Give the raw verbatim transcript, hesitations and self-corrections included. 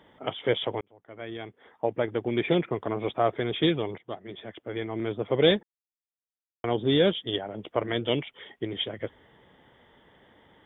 es fes segons el que deien el plec de condicions, com que no s'estava fent així, doncs va iniciar expedient el mes de febrer, en els dies, i ara ens permet doncs, iniciar aquest